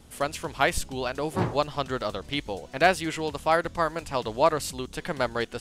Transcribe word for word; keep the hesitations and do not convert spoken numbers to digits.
friends from high school, and over one hundred other people. And as usual, the fire department held a water salute to commemorate the